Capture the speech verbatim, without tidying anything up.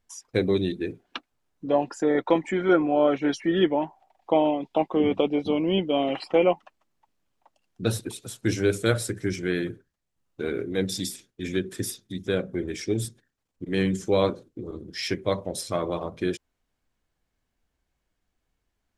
Très bonne idée. Donc, c'est comme tu veux. Moi, je suis libre, hein. Quand, tant que tu as des ennuis, ben, je serai là. Bah, ce ce que je vais faire, c'est que je vais, euh, même si je vais précipiter un peu les choses, mais une fois, euh, je sais pas, qu'on sera à Marrakech,